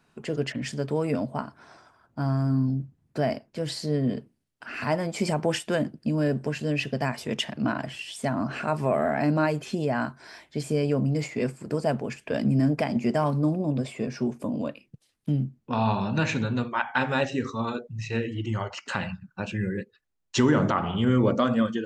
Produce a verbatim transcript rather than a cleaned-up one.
这个城市的多元化。嗯，对，就是还能去下波士顿，因为波士顿是个大学城嘛，像哈佛、M I T 呀、这些有名的学府都在波士顿，你能感觉到浓浓的学术氛围。嗯。啊，那是的，那 M I T 和那些一定要去看一下，还是有人久仰大名。因为我当年我记得